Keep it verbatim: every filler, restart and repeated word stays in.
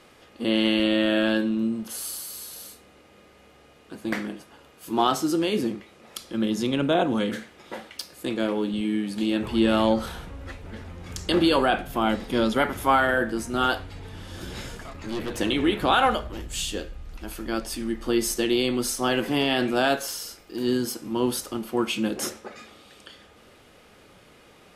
And I think I made it. FAMAS is amazing. Amazing in a bad way. I think I will use the M P L. M P L Rapid Fire, because Rapid Fire does not give it any recall. I don't know. Shit. I forgot to replace Steady Aim with Sleight of Hand. That is most unfortunate.